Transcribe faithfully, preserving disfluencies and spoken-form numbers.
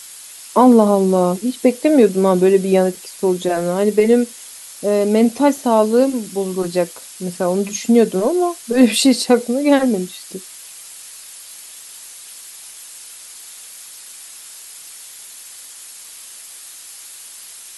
Allah Allah. Hiç beklemiyordum ha böyle bir yan etkisi olacağını. Hani benim e, mental sağlığım bozulacak. Mesela onu düşünüyordum ama böyle bir şey hiç aklıma gelmemişti.